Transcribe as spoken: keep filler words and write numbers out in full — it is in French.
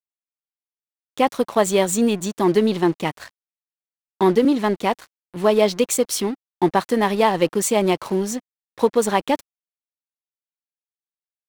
Quatre croisières inédites en deux mille vingt-quatre. En deux mille vingt-quatre, Voyage d'exception, en partenariat avec Oceania Cruises, proposera quatre